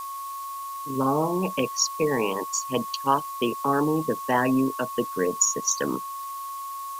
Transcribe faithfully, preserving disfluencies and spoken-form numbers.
Long experience had taught the Army the value of the grid system.